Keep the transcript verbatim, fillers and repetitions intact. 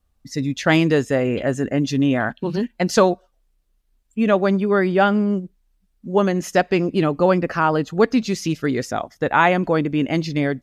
you said you trained as a as an engineer. Mm-hmm. And so, you know, when you were a young woman stepping, you know, going to college, what did you see for yourself? That I am going to be an engineer